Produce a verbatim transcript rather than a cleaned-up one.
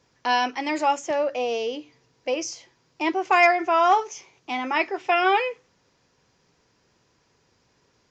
Um, and there's also a bass amplifier involved and a microphone.